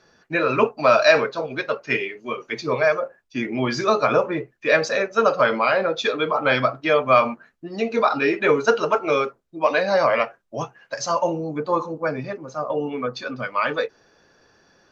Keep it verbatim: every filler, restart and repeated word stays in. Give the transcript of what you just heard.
Nên là lúc mà em ở trong một cái tập thể của cái trường em á, thì ngồi giữa cả lớp đi thì em sẽ rất là thoải mái nói chuyện với bạn này bạn kia, và những cái bạn đấy đều rất là bất ngờ. Bọn ấy hay hỏi là ủa tại sao ông với tôi không quen gì hết mà sao ông nói chuyện thoải mái vậy.